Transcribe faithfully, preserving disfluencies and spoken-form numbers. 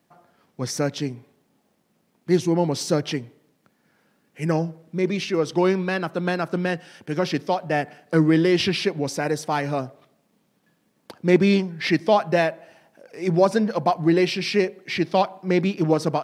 was searching. This woman was searching. You know, maybe she was going man after man after man because she thought that a relationship will satisfy her. Maybe she thought that it wasn't about relationship. She thought maybe it was about